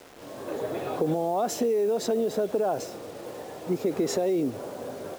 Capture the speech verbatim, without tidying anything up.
Como hace dos años atrás dije que Saín